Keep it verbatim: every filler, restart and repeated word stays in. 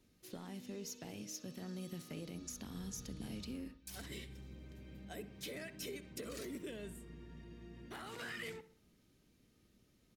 Fly through space with only the fading stars to guide you. I, I can't keep doing this. How many...